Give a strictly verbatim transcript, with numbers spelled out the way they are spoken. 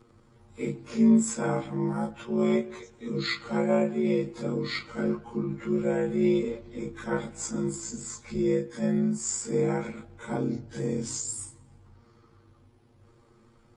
ekintza armatuek euskarari eta euskal kulturari ekartzen zizkieten zehar kaltez.